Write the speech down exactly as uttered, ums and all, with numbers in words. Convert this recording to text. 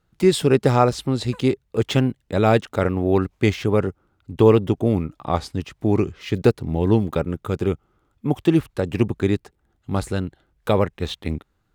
تِژھ صورتحالَس منٛز ہٮ۪کہِ أچھَن علاج کرن وول پیشہٕ ور دولہٕ دُکون آسنٕچ پوٗرٕ شدت معلوم کرنہٕ خٲطرٕ مختلف تجربہٕ کٔرتھ، مثلاً کور ٹیسٹنگ۔